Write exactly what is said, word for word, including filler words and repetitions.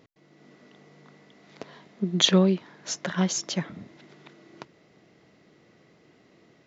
джой здрасте